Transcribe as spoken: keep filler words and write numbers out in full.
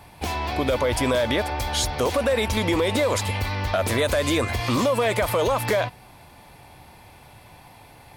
Куда пойти на обед? Что подарить любимой девушке? Ответ один. Новая кафе-лавка